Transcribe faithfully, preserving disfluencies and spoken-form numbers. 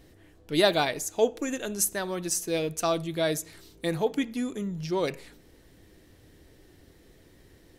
But yeah, guys, hope you did understand what I just uh, told you guys, and hope you do enjoy it.